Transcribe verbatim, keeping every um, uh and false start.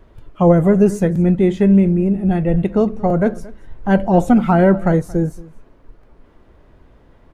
However, this segmentation may mean an identical products at often higher prices.